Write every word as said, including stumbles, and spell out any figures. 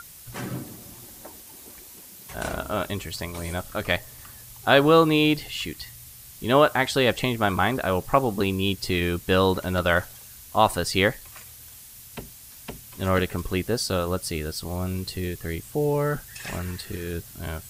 Uh, oh, interestingly enough. Okay. I will need... Shoot. You know what? Actually, I've changed my mind. I will probably need to build another office here in order to complete this. So let's see. That's one, two, three, four. One, two, uh,